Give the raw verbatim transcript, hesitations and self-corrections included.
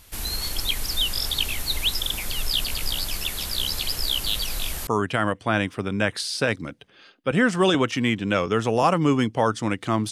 For retirement planning for the next segment. But here's really what you need to know. There's a lot of moving parts when it comes